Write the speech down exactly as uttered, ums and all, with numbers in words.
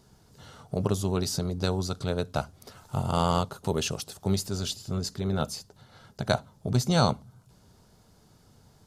Образували са ми дело за клевета. А, какво беше още? В Комисията за защита на дискриминацията. Така, обяснявам.